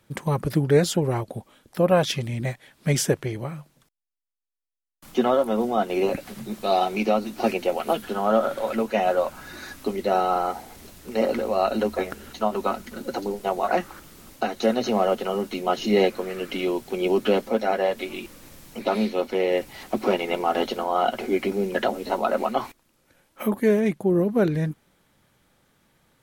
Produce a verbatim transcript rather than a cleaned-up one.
သူကဘယ်သူလဲဆိုတာကိုသောတာရှင်နေနဲ့မိတ်ဆက်ပေးပါကျွန်တော်တို့မြန်မာမှာနေတဲ့မိသားစုဖခင်ကြပါတော့ကျွန်တော်ကတော့အလုပ်ကန်ရတော့ကွန်ပျူတာနဲ့အလုပ်ကန်ကျွန်တော်တို့ကတမှုညောင်းပါတယ်အဲကျန်တဲ့အချိန်မှာတော့ကျွန်တော်တို့ဒီမှာရှိတဲ့ community ကိုကူညီဖို့အတွက်ဖွဲ့ထားတဲ့ဒီတောင်းဆိုပဲအဖွဲ့အနေနဲ့မှာလည်းကျွန်တော်ကအထွေထွေတူးမှုနဲ့တောင်းပေးထားပါတယ်ပေါ့နော်ဟုတ်ကဲ့ကိုရောဘတ်လင်း